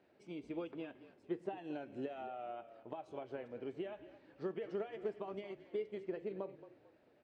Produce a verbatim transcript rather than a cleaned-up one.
Сегодня специально для вас, уважаемые друзья, Журбек Жураев исполняет песню из кинофильма